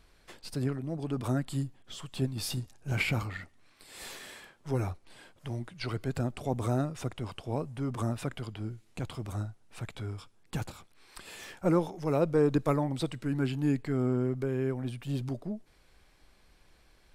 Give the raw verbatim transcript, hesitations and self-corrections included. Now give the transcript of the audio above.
c'est-à-dire le nombre de brins qui soutiennent ici la charge. Voilà, donc je répète, hein, trois brins facteur trois, deux brins facteur deux, quatre brins facteur quatre. Alors voilà, ben, des palans comme ça, tu peux imaginer que ben, on les utilise beaucoup.